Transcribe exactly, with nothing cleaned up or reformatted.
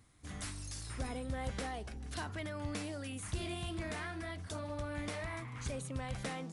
Riding my bike, popping a wheelie, skidding around the corner, chasing my friends